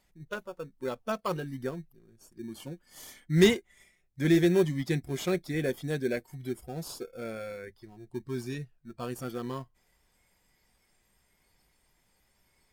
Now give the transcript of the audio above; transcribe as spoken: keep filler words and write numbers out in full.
pas, pas, pas, voilà, pas par de la Ligue un, c'est l'émotion, mais de l'événement du week-end prochain qui est la finale de la Coupe de France, euh, qui va donc opposer le Paris Saint-Germain